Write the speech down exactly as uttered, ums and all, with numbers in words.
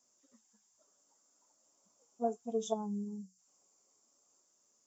воздержание